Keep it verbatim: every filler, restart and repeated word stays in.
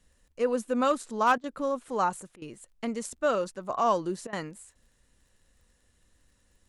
It was the most logical of philosophies, and disposed of all loose ends.